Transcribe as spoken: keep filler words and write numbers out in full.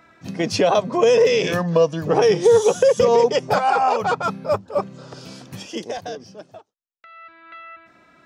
Good job, Quinny. Your mother was right here, so proud. Yes.